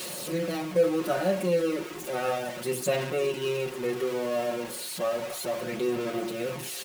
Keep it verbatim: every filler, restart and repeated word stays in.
ये टाइम पे वो था ना कि जिस टाइम पे ये प्लेटो और सॉक्रेटिस होना चाहिए